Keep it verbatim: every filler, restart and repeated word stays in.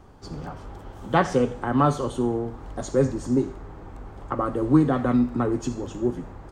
That said, I must also express dismay about the way that that narrative was woven.